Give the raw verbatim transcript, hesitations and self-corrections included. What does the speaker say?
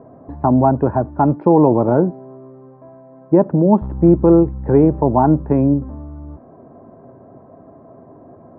someone to have control over us. Yet most people crave for one thing,